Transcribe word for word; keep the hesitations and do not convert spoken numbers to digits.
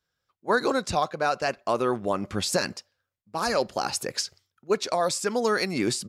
We're going to talk about that other one percent, bioplastics, which are similar in use